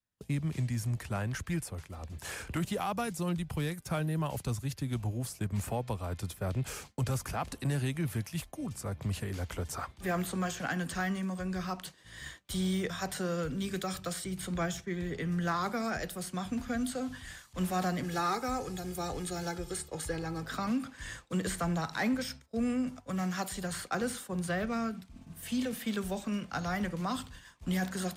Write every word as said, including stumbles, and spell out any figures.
eben in diesen kleinen Spielzeugladen. Durch die Arbeit sollen die Projektteilnehmer auf das richtige Berufsleben vorbereitet werden. Und das klappt in der Regel wirklich gut, sagt Michaela Klötzer. Wir haben zum Beispiel eine Teilnehmerin gehabt, die hatte nie gedacht, dass sie zum Beispiel im Lager etwas machen könnte und war dann im Lager und dann war unser Lagerist auch sehr lange krank und ist dann da eingesprungen und dann hat sie das alles von selber viele, viele Wochen alleine gemacht und die hat gesagt,